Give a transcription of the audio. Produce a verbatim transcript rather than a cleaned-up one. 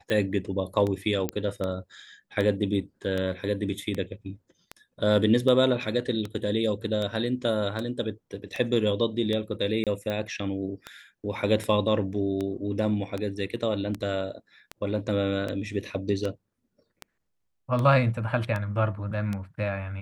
محتاج تبقى قوي فيها وكده. فالحاجات دي بت الحاجات دي بتفيدك اكيد. آه، بالنسبه بقى للحاجات القتاليه وكده، هل انت هل انت بت بتحب الرياضات دي اللي هي القتاليه وفيها اكشن و... وحاجات فيها ضرب و... ودم وحاجات زي كده، ولا انت ولا انت ما- مش بتحبذها؟ والله انت دخلت يعني بضرب ودم وبتاع يعني.